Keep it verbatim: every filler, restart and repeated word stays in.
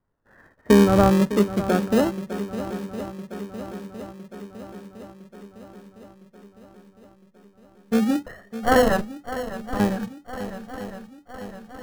Senin aran nasıl sıcaklı? Hı hı. Evet. Evet. Aynen.